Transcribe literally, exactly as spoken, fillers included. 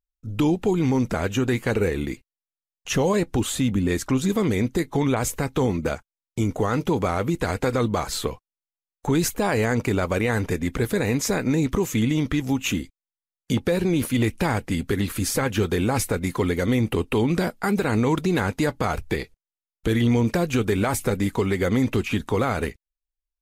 dopo il montaggio dei carrelli. Ciò è possibile esclusivamente con l'asta tonda, in quanto va avvitata dal basso. Questa è anche la variante di preferenza nei profili in P V C. I perni filettati per il fissaggio dell'asta di collegamento tonda andranno ordinati a parte. Per il montaggio dell'asta di collegamento circolare